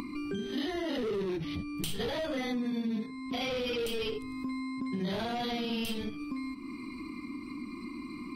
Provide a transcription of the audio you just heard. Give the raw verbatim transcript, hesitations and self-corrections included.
Seven, eight, nine.